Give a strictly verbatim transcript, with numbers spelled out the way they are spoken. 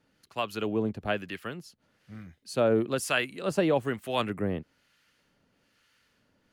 clubs that are willing to pay the difference. Mm. So let's say let's say you offer him four hundred grand.